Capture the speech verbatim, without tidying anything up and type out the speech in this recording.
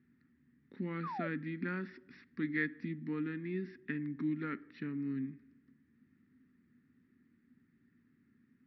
Quesadillas, Spaghetti Bolognese and Gulab Jamun.